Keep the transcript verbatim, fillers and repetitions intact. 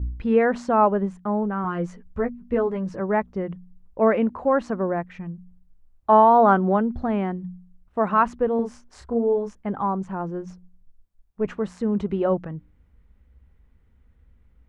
Pierre saw with his own eyes brick buildings erected or in course of erection, all on one plan, for hospitals, schools, and almshouses, which were soon to be opened.